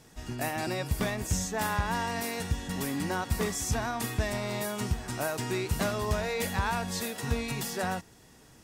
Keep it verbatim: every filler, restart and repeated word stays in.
And if inside we not be something, I'll be a way out to please us.